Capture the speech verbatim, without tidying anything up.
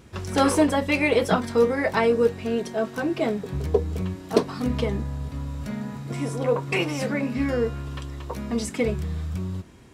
So since I figured it's October, I would paint a pumpkin. A pumpkin. These little babies right here. I'm just kidding.